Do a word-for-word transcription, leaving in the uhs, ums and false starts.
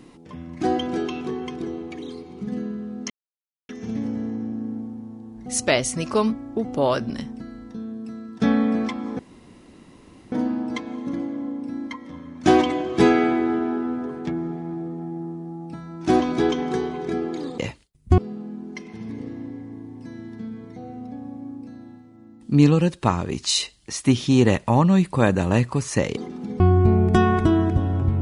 S pesnikom u podne. Milorad Pavić, stihire onoj koja daleko seje.